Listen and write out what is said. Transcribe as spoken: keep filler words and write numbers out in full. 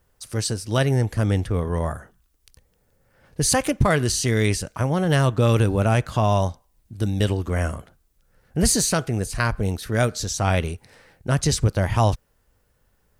versus letting them come into a roar. The second part of the series, I want to now go to what I call the middle ground. And this is something that's happening throughout society, not just with our health.